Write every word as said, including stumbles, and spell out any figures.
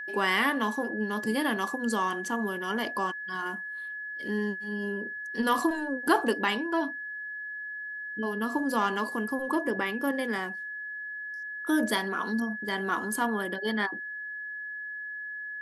quá, nó không, nó thứ nhất là nó không giòn, xong rồi nó lại còn à, ừm, nó không gấp được bánh cơ. Rồi nó không giòn, nó còn không gấp được bánh cơ, nên là cứ dàn mỏng thôi, dàn mỏng xong rồi đầu tiên là